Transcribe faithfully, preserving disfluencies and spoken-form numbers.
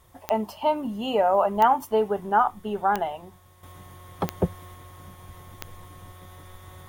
And Tim Yeo announced they would not be running.